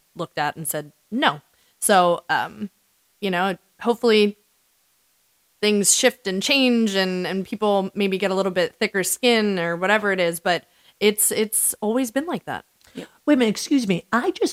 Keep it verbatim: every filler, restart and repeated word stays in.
looked at and said no. So, um, you know, hopefully things shift and change and, and people maybe get a little bit thicker skin or whatever it is. But it's it's always been like that. Yeah. Wait a minute, excuse me. I just